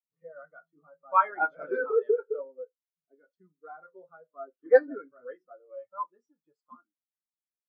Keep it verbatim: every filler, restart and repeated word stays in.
Here, I got two high fives. Fire each other. I got two radical high fives. You guys are doing great, by the way. No, this is just fun.